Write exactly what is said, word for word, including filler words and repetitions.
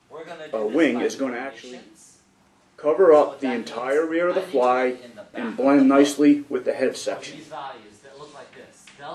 uh, wing is going to actually cover up the entire rear of the fly and blend nicely with the head section.